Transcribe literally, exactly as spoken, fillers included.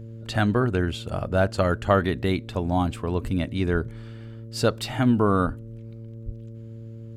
September. There's uh, that's our target date to launch. We're looking at either September